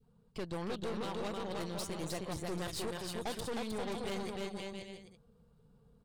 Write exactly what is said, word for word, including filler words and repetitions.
que dans le domaine droit pour dénoncer les accords commerciaux entre l'Union européenne